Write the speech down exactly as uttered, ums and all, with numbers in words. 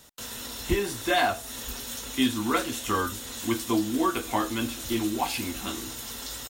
His death is registered with the War Department in Washington.